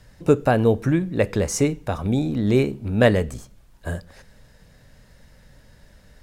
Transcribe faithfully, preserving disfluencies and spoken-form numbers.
On ne peut pas non plus la classer parmi les maladies. Hein.